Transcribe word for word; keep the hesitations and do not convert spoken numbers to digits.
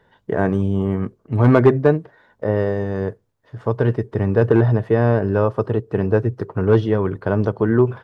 يعني مهمة جدا. آه، في فترة الترندات اللي احنا فيها، اللي هو فترة ترندات التكنولوجيا والكلام ده كله.